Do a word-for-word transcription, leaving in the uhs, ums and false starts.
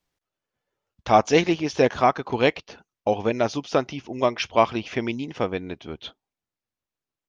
Tatsächlich ist der Krake korrekt, auch wenn das Substantiv umgangssprachlich feminin verwendet wird.